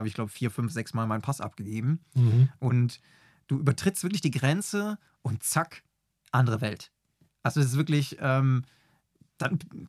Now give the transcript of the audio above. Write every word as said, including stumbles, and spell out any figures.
habe ich, glaube ich, vier, fünf, sechs Mal meinen Pass abgegeben. Mhm. Und du übertrittst wirklich die Grenze und zack, andere Welt. Also es ist wirklich, ähm, dann